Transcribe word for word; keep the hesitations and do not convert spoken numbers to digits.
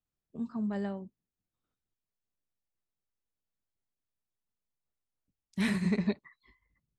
cũng không bao lâu.